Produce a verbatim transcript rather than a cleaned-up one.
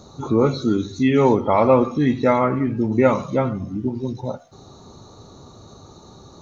可使肌肉达到最佳运动量，让你移动更快。